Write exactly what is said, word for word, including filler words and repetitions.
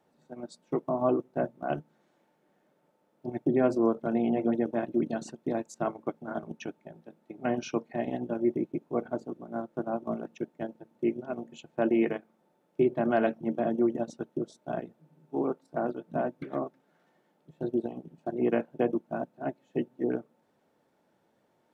Hiszem ezt sokan hallották már. Ennek ugye az volt a lényeg, hogy a belgyógyászati ágyszámokat nálunk csökkentették. Nagyon sok helyen, de a vidéki kórházakban általában lecsökkentették nálunk, és a felére két emeletnyi belgyógyászati osztály volt, százöt ágyjal, és ez bizony felére redukálták, és egy